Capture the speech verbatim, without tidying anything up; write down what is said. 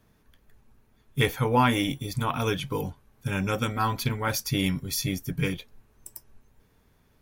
If Hawaii is not eligible, then another Mountain West team receives the bid.